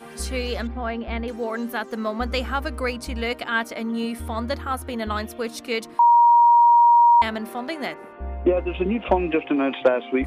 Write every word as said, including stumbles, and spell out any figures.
to employing any wardens at the moment. They have agreed to look at a new fund that has been announced which could um, in funding this. Yeah, there's a new fund just announced last week